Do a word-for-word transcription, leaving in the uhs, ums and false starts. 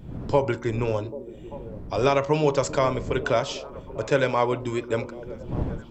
publicly known. A lot of promoters call me for the clash. I tell them I will do it. Them